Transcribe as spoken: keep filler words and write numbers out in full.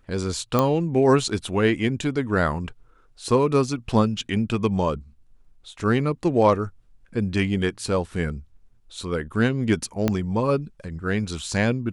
As a stone bores its way into the ground, so does it plunge into the mud, stirring up the water and digging itself in, so that Grim gets only mud and grains of sand